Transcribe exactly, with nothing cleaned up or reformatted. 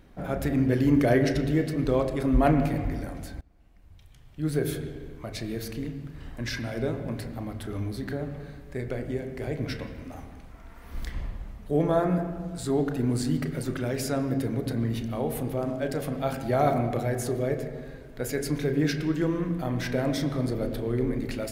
Er hatte in Berlin Geige studiert und dort ihren Mann kennengelernt. Józef Maciejewski, ein Schneider und Amateurmusiker, der bei ihr Geigenstunden nahm. Roman sog die Musik also gleichsam mit der Muttermilch auf und war im Alter von acht Jahren bereits so weit, dass er zum Klavierstudium am Stern'schen Konservatorium in die Klasse